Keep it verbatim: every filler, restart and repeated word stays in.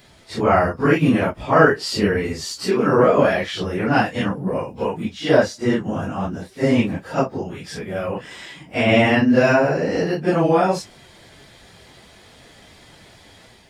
to our Breaking It Apart series, two in a row actually, or not in a row, but we just did one on The Thing a couple of weeks ago, and uh, it had been a while